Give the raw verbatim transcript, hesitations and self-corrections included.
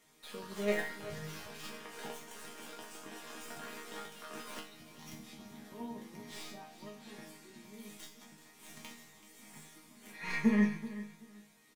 over there.